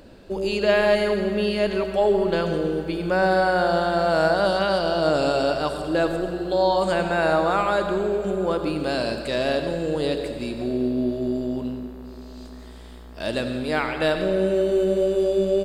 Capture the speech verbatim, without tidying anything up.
إلى يوم يلقونه بما أخلفوا الله ما وعدوه وبما كانوا يكذبون. ألم يعلموا